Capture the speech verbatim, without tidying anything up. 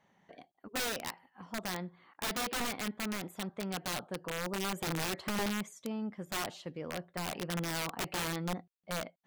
Wait, hold on. Are they going to implement something about the goalies and their time wasting? Because that should be looked at, even though, again, it